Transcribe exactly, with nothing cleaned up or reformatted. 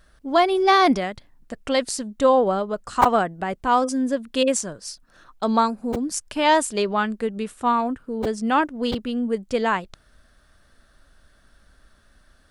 When he landed, the cliffs of Dover were covered by thousands of gazers, among whom scarcely one could be found who was not weeping with delight.